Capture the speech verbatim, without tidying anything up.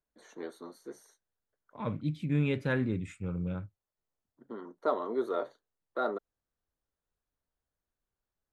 düşünüyorsunuz siz? Abi iki gün yeterli diye düşünüyorum ya. Hı, tamam güzel. Ben